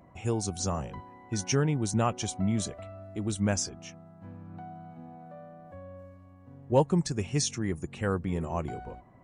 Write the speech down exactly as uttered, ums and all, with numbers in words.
Hills of Zion, his journey was not just music, it was message. Welcome to the History of the Caribbean audiobook.